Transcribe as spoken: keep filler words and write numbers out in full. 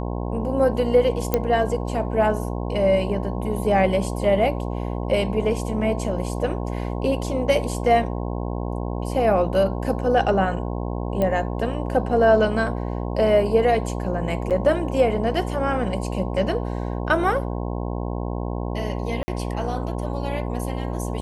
Bu modülleri işte birazcık çapraz e, ya da düz yerleştirerek e, birleştirmeye çalıştım. İlkinde işte şey oldu, kapalı alan yarattım. Kapalı alana e, yarı açık alan ekledim. Diğerine de tamamen açık ekledim. Ama e, yarı açık alanda tam olarak mesela nasıl bir